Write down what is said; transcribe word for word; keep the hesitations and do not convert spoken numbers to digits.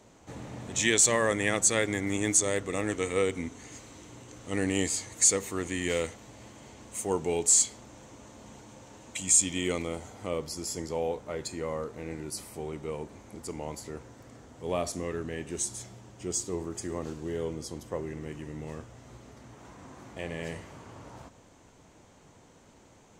the G S R on the outside and in the inside, but under the hood and underneath, except for the uh, four bolts P C D on the hubs. This thing's all I T R and it is fully built. It's a monster. The last motor made just just over two hundred wheel, and this one's probably going to make even more. N A